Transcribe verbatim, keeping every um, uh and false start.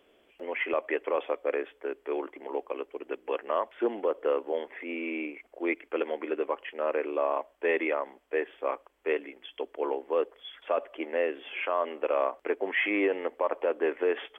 nu și la Pietroasa, care este pe ultimul loc alături de Bârna. Sâmbătă vom fi cu echipele mobile de vaccinare la Periam, Pesac, Pelin, Stopolovăț, Sat Chinez, Șandra, precum și în partea de vest